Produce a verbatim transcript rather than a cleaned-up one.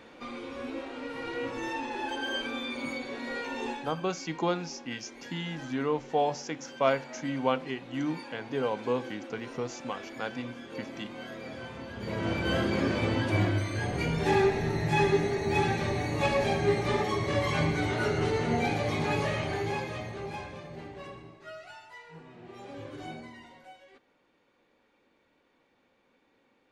Number sequence is T zero four six five three one eight U and date of birth is thirty-first March nineteen fifty.